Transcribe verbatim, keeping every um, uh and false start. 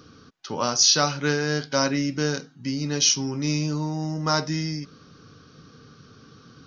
تو از شهر غریب بی نشونی اومدی،